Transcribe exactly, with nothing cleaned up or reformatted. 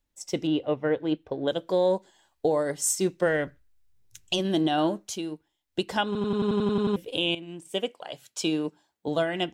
to be overtly political or super in the know, to become in civic life, to learn